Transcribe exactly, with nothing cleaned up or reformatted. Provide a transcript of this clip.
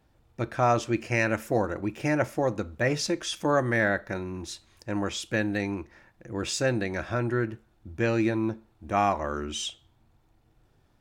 because we can't afford it. We can't afford the basics for Americans, and we're spending, we're sending one hundred billion dollars